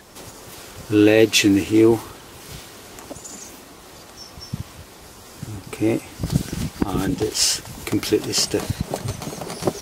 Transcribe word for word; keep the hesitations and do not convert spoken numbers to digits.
ledge in the hill. Okay, and it's completely stiff.